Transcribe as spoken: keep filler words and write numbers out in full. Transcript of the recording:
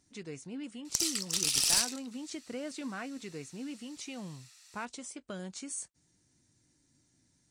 de dois mil e vinte e um e editado em vinte e três de maio de dois mil e vinte e um. Participantes: